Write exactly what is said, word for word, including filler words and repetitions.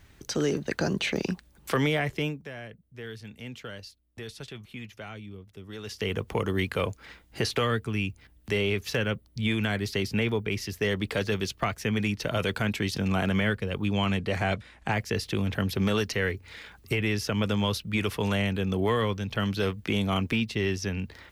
to leave the country? For me, I think that there's an interest. There's such a huge value of the real estate of Puerto Rico. Historically, they've set up United States naval bases there because of its proximity to other countries in Latin America that we wanted to have access to in terms of military. It is some of the most beautiful land in the world in terms of being on beaches and